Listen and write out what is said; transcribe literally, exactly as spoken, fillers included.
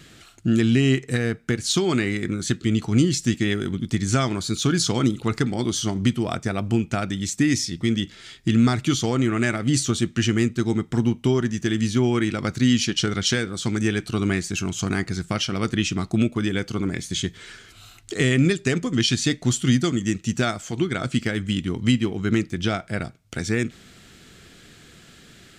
le eh, persone, ad esempio i nikonisti che utilizzavano sensori Sony, in qualche modo si sono abituati alla bontà degli stessi, quindi il marchio Sony non era visto semplicemente come produttori di televisori, lavatrici eccetera eccetera, insomma di elettrodomestici, non so neanche se faccia lavatrici, ma comunque di elettrodomestici. E nel tempo invece si è costruita un'identità fotografica e video, video ovviamente già era presente